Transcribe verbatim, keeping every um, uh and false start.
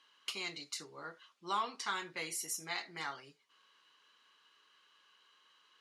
Candy Tour, longtime bassist Matt Malley